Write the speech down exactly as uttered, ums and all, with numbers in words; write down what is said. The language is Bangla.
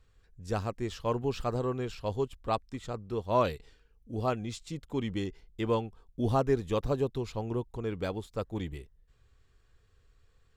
যাহাতে সর্বসাধারণের সহজ প্রাপ্তিসাধ্য হয় উহা নিশ্চিত করিবে এবং উহাদের যথাযথ সংরক্ষণের ব্যবস্থা করিবে।